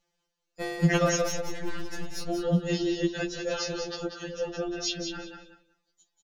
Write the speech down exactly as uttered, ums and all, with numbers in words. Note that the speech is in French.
Grâce à ses politiques, son nom est lié à diverses entreprises internationales.